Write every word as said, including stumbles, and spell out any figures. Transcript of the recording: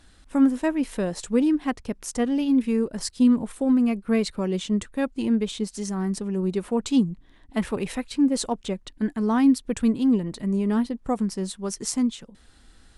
From the very first, William had kept steadily in view a scheme of forming a great coalition to curb the ambitious designs of Louis the fourteenth, and for effecting this object an alliance between England and the United Provinces was essential.